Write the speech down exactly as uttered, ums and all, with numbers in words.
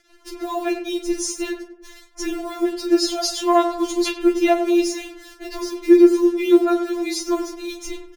to go and eat instead. Then we went to this restaurant, which was pretty amazing. It was a beautiful meal, and then we started eating.